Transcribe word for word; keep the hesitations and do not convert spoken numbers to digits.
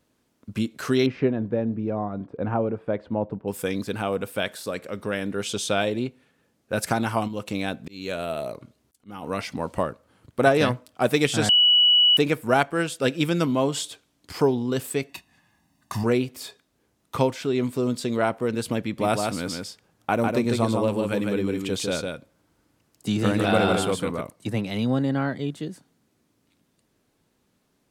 be creation and then beyond, and how it affects multiple things and how it affects like a grander society. That's kind of how I'm looking at the uh, Mount Rushmore part. But I, you okay. know, I think it's just, right. I think if rappers, like even the most prolific, great, culturally influencing rapper, and this might be blasphemous, blasphemous I don't I think it's on the level of anybody we've just said. said. Do you think anybody uh, we've spoken about? Do you think anyone in our ages?